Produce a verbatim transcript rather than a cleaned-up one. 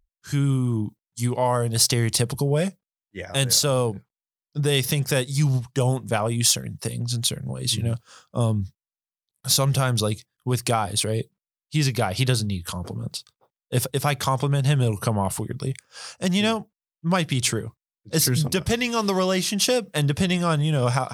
who you are in a stereotypical way. Yeah. And yeah, so yeah. they think that you don't value certain things in certain ways, mm-hmm. you know? Um, sometimes like with guys, right? He's a guy. He doesn't need compliments. If if I compliment him, it'll come off weirdly. And, you know, might be true. It's, it's true depending on the relationship and depending on, you know, how,